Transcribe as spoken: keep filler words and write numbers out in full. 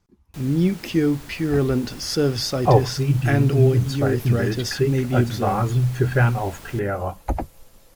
Nucleopurulent cervicitis and or urethritis may be observed. Als Vasen für Fernaufklärer.